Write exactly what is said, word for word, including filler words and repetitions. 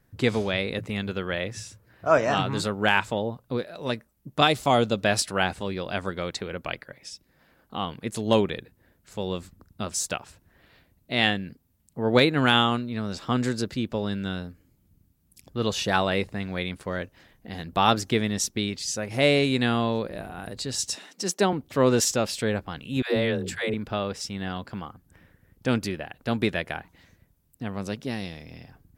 giveaway at the end of the race. Oh, yeah. Uh, mm-hmm. There's a raffle, like by far the best raffle you'll ever go to at a bike race. Um, it's loaded full of, of stuff. And we're waiting around. You know, there's hundreds of people in the little chalet thing waiting for it. And Bob's giving his speech. He's like, hey, you know, uh, just just don't throw this stuff straight up on eBay or the trading post. You know, come on. Don't do that. Don't be that guy. And everyone's like, yeah, yeah, yeah, yeah.